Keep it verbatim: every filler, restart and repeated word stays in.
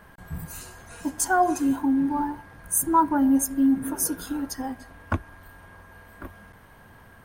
I told you, homeboy, smuggling is being prosecuted.